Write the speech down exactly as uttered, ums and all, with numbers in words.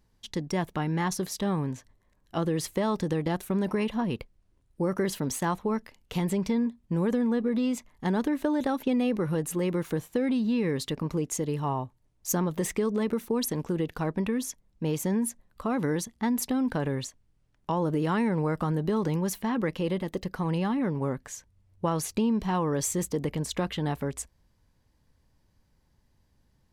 to death by massive stones. Others fell to their death from the great height. Workers from Southwark, Kensington, Northern Liberties, and other Philadelphia neighborhoods labored for thirty years to complete City Hall. Some of the skilled labor force included carpenters, masons, carvers, and stonecutters. All of the ironwork on the building was fabricated at the Tacony Iron Works, while steam power assisted the construction efforts.